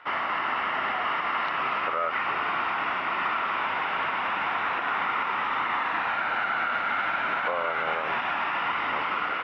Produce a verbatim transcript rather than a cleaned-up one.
Страшно. Панорам.